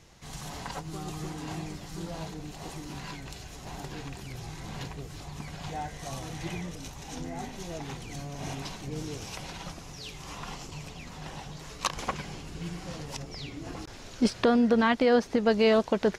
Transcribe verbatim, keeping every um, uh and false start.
ಇಷ್ಟೊಂದು ನಾಟಿ ಔಷಧಿ ಬಗ್ಗೆ ಹೇಳ್ಕೊಟ್ಟದಕ್ಕೆ